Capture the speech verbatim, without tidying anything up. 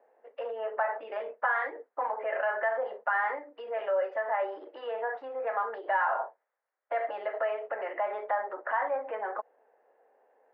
eh, partir el pan, como que rasgas el pan y se lo echas ahí, y eso aquí se llama migao. También le puedes poner galletas ducales, que son como